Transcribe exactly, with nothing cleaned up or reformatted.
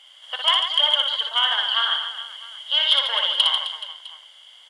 The flight's scheduled to depart on time. Here's your boarding pass.